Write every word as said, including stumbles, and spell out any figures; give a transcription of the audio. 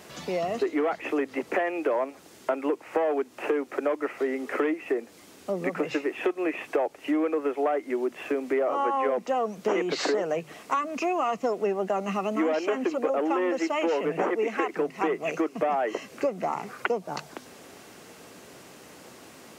yes. that you actually depend on and look forward to pornography increasing. Oh, because if it suddenly stopped, you and others like you would soon be out oh, of a job. Oh, don't be Hypocrite. silly. Andrew, I thought we were going to have a nice, sensible but a conversation, lazy but we haven't, have we? Goodbye. Goodbye. Goodbye.